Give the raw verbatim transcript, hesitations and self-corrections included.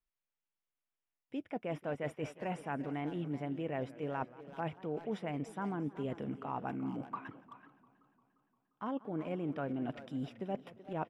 Pitkäkestoisesti stressaantuneen ihmisen vireystila vaihtuu usein saman tietyn kaavan mukaan. Alkuun elintoiminnot kiihtyvät ja